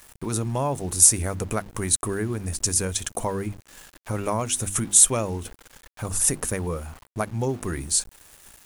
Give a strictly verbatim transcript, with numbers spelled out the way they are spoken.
It was a marvel to see how the blackberries grew in this deserted quarry, how large the fruits swelled, how thick they were, like mulberries.